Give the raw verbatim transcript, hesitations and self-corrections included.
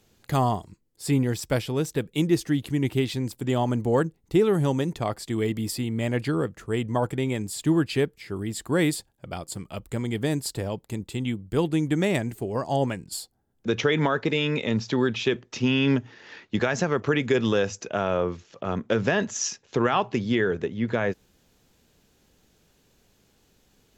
com. Senior Specialist of Industry Communications for the Almond Board, Taylor Hillman talks to A B C Manager of Trade Marketing and Stewardship, Charisse Grace, about some upcoming events to help continue building demand for almonds. The trade marketing and stewardship team, you guys have a pretty good list of um, events throughout the year that you guys